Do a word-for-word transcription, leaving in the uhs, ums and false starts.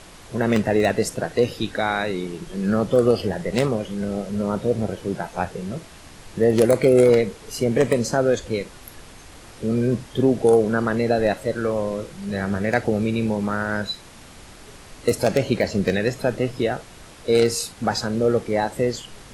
una mentalidad estratégica y no todos la tenemos, no, no a todos nos resulta fácil, ¿no? Entonces yo lo que siempre he pensado es que un truco, una manera de hacerlo de la manera como mínimo más estratégica sin tener estrategia es basando lo que haces